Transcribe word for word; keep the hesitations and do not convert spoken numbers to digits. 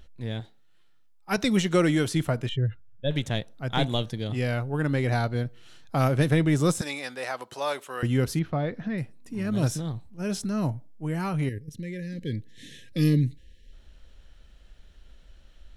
Yeah. I think we should go to a U F C fight this year. That'd be tight. I think, I'd love to go. Yeah, we're going to make it happen. Uh, if, if anybody's listening and they have a plug for a U F C fight, hey, D M Let us. us know. Let us know. We're out here. Let's make it happen. Um,